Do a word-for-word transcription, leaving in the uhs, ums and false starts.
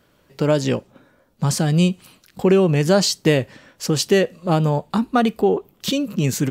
ラジオ、まさにこれを目指して、そしてあのあんまりこうキンキンする